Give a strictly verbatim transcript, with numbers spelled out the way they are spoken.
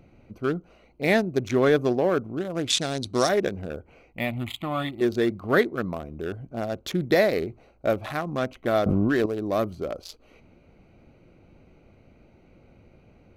through. And the joy of the Lord really shines bright in her. And her story is a great reminder uh, today of how much God really loves us.